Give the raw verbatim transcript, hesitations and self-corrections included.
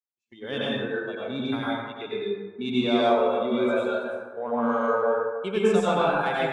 you're in it, like me trying to get into media or U S S or even someone I